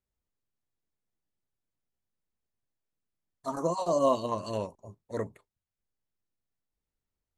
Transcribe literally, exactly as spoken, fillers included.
انا بقى اه اه اه اه اوروبا.